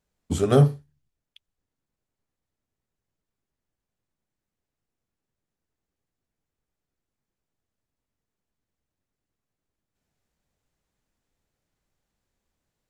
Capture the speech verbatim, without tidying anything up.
Né?